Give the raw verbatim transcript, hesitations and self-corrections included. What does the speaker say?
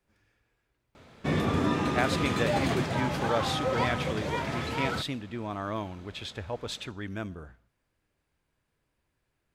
Asking that you would do for us supernaturally what we can't seem to do on our own, which is to help us to remember.